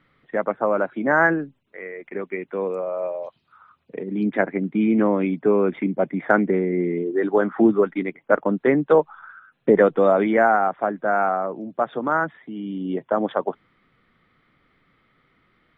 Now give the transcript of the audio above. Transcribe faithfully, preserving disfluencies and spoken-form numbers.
se ha pasado a la final. Eh, creo que todo el hincha argentino y todo el simpatizante del buen fútbol tiene que estar contento, pero todavía falta un paso más y estamos acostumbrados